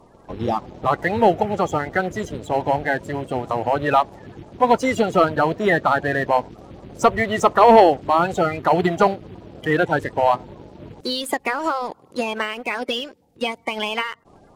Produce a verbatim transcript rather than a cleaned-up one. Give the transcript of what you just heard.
可以啊。嗱，警務工作上跟之前所講嘅照做就可以啦。不過資訊上有啲嘢帶俾你噃。十月二十九號晚上九點鐘，記得睇直播啊！二十九號夜晚九點，約定你啦。